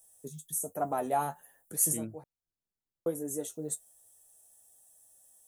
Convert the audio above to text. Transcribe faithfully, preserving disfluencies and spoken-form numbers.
a gente precisa trabalhar, precisa Sim. correr coisas e as coisas